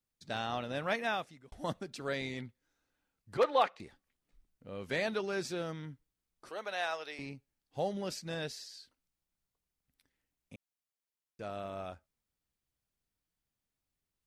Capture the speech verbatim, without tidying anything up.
down. And then right now, if you go on the drain, good luck to you. Uh, vandalism, criminality, homelessness, and, uh,